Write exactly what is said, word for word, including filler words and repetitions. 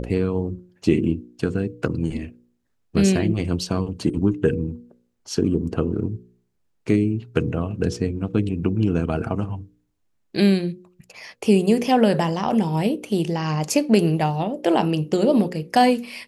theo chị cho tới tận nhà. Và Ừ. sáng ngày hôm sau chị quyết định sử dụng thử cái bình đó để xem nó có như đúng như lời bà lão đó không. Ừ. Thì như theo lời bà lão nói thì là chiếc bình đó tức là mình tưới vào một cái cây